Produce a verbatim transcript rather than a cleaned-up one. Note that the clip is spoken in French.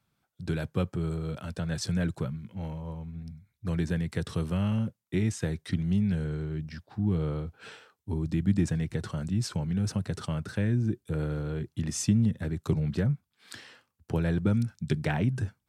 de la pop euh, internationale, quoi, en, dans les années quatre-vingts, et ça culmine euh, du coup euh, au début des années quatre-vingt-dix, où en dix-neuf cent quatre-vingt-treize, euh, il signe avec Columbia pour l'album The Guide,